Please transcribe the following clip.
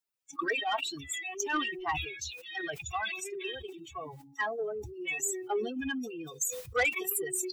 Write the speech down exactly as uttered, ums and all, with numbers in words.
Great options, towing package, electronic stability control, alloy wheels, aluminum wheels, brake assist,